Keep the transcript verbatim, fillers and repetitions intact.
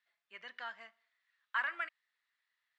எதற்காக? அரண்மனை